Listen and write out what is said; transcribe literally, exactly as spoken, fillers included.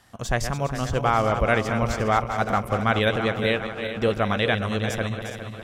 O sea, ese amor no se va a evaporar, ese amor se va a transformar y ahora te voy a querer de otra manera, no me voy a pensar en